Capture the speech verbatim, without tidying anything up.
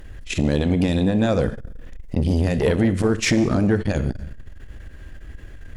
She met him again in another, and he had every virtue under heaven.